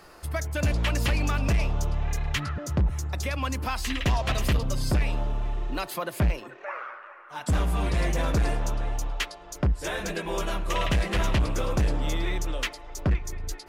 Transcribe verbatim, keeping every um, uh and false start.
Spectre when they say my name. I get money past you all, but I'm still the same. Not for the fame. I tell for the yammer. Sam in the moon, I'm calling, I'm going to